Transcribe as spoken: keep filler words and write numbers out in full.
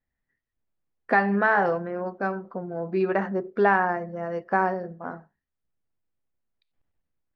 Calmado, me evocan como vibras de playa, de calma.